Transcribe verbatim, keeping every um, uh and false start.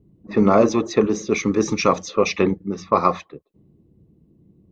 nationalsozialistischen Wissenschaftsverständnis verhaftet.